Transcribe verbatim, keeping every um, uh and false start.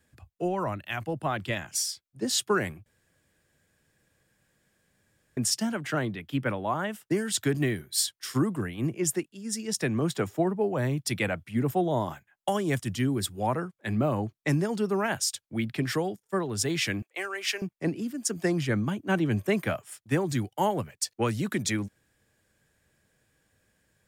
or on Apple Podcasts. This spring, instead of trying to keep it alive, there's good news. TruGreen is the easiest and most affordable way to get a beautiful lawn. All you have to do is water and mow, and they'll do the rest. Weed control, fertilization, aeration, and even some things you might not even think of. They'll do all of it, while you can do